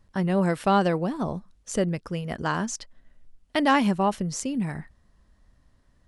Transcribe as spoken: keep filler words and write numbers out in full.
"I know her father well," said McLean at last, "and I have often seen her."